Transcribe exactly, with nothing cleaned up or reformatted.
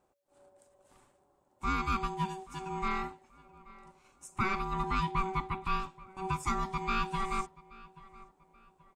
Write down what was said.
സ്ഥാനങ്ങളുമായി ബന്ധപ്പെട്ട് സൗജന്യ